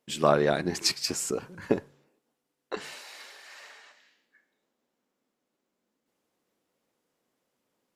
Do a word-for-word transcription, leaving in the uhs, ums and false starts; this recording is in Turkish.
yani açıkçası.